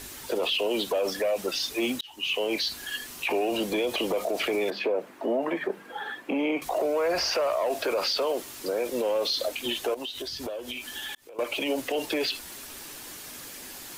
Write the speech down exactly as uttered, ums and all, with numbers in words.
alterações baseadas em discussões que houve dentro da conferência pública, e com essa alteração, né, nós acreditamos que a cidade ela cria um ponto